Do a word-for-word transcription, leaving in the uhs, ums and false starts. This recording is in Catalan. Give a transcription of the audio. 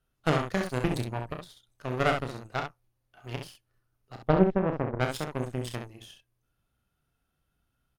En el cas de béns immobles, caldrà presentar, a més, la pòlissa d'assegurança contra incendis.